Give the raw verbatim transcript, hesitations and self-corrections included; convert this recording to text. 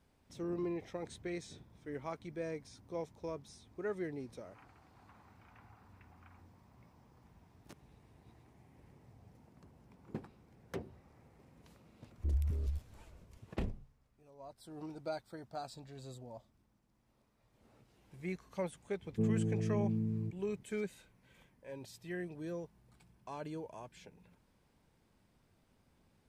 It's a room in your trunk space for your hockey bags, golf clubs, whatever your needs are. You know, lots of room in the back for your passengers as well. The vehicle comes equipped with cruise control, Bluetooth, and steering wheel audio option.